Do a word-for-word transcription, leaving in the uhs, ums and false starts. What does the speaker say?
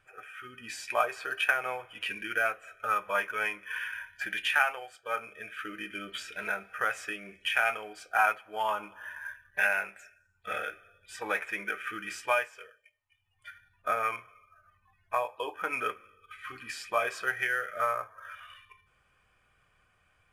Foodie Slicer channel. You can do that uh, by going to the channels button in Fruity Loops and then pressing channels, add one, and uh, selecting the Foodie Slicer. Um, I'll open the Foodie Slicer here. Uh,